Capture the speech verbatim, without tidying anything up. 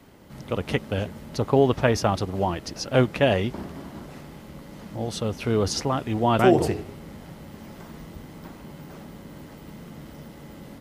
Got a kick there. Took all the pace out of the white. It's okay. Also through a slightly wide angle.